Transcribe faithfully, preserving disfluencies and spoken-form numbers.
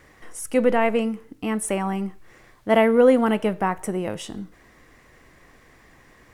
scuba diving and sailing, that I really want to give back to the ocean.